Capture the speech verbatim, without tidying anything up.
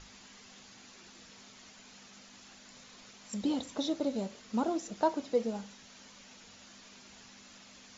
сбер скажи привет маруся как у тебя дела